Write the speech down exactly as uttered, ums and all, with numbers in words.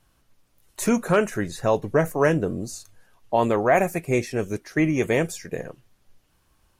Two countries held referendums on the ratification of the Treaty of Amsterdam.